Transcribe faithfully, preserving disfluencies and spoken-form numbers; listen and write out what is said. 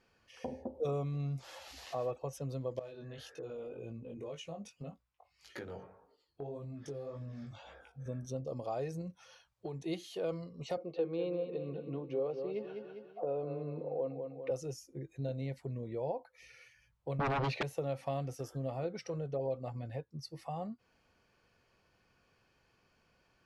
Ähm, aber trotzdem sind wir beide nicht äh, in, in Deutschland, ne? Genau. Und ähm, sind, sind am Reisen. Und ich, ähm, ich habe einen Termin in New Jersey ähm, und, und das ist in der Nähe von New York. Und dann habe ich gestern erfahren, dass das nur eine halbe Stunde dauert, nach Manhattan zu fahren.